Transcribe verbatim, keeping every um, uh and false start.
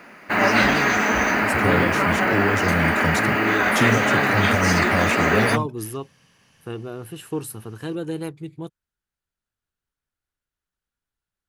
correlation is always remaining constant. Geometric compounding partial اه one بالظبط. فيبقى مفيش فرصة. فتخيل بقى ده لعب مية ماتش